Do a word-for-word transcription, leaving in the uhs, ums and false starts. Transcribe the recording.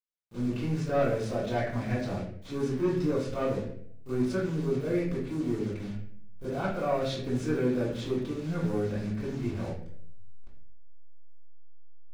When the king's daughter saw Jack my Hedgehog, she was a good deal startled, for he certainly was very peculiar looking, but after all she considered that she had given her word and it couldn't be helped.